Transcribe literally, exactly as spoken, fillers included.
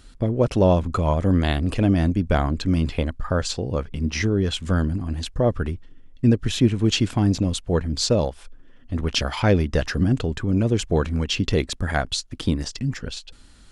By what law of God or man can a man be bound to maintain a parcel of injurious vermin on his property, in the pursuit of which he finds no sport himself, and which are highly detrimental to another sport in which he takes perhaps the keenest interest?